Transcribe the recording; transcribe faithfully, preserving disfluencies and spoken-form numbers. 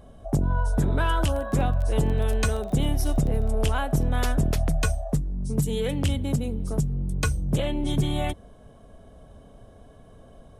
Mama dropping no no beans up in what now? The end of the bingo, end of the end.